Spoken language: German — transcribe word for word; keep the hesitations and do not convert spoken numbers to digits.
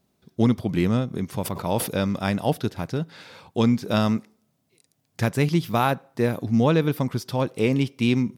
ohne Probleme im Vorverkauf ähm, einen Auftritt hatte. Und ähm, tatsächlich war der Humorlevel von Chris Tall ähnlich dem